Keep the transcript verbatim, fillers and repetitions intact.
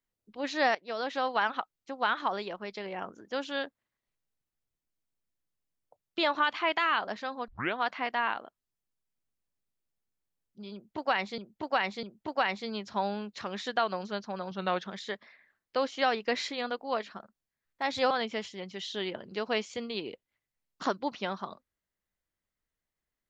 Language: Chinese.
不是，有的时候玩好就玩好了也会这个样子，就是变化太大了，生活变化太大了。你不管是不管是不管是你从城市到农村，从农村到城市，都需要一个适应的过程。但是有那些时间去适应，你就会心里很不平衡。